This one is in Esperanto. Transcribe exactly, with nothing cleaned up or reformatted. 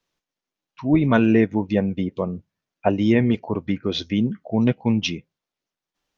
Tuj mallevu vian vipon, alie mi kurbigos vin kune kun ĝi.